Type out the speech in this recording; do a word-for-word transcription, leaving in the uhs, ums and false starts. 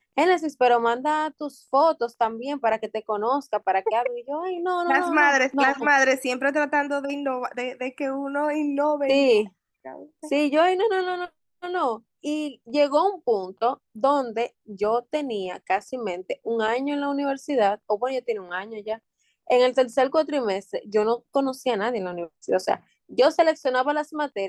Génesis, pero manda tus fotos también para que te conozca, para que hable. Y yo, ay, no, no, Las no, madres, no, las no. madres siempre tratando de innovar, de, de que uno innove. Sí, sí, yo, ay, no, no, no, no, no, no. Y llegó un punto donde yo tenía casi mente un año en la universidad, o bueno, yo tenía un año ya. En el tercer cuatrimestre, yo no conocía a nadie en la universidad. O sea, yo seleccionaba las materias